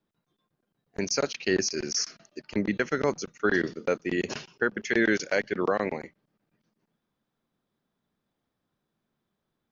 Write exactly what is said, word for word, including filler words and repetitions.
In such cases, it can be difficult to prove that the perpetrators acted wrongly.